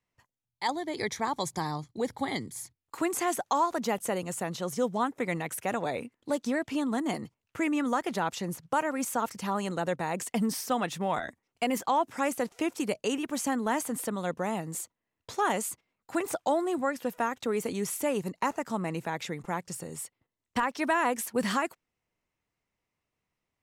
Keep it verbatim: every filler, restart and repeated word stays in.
Elevate your travel style with Quince. Quince has all the jet-setting essentials you'll want for your next getaway, like European linen, premium luggage options, buttery soft Italian leather bags, and so much more. And is all priced at fifty to eighty percent less than similar brands. Plus, Quince only works with factories that use safe and ethical manufacturing practices. Pack your bags with high